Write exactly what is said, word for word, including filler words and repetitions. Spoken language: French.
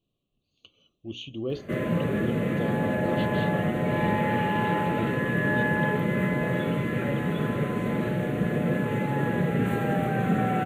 Au sud-ouest, on trouve les montagnes Cachiche.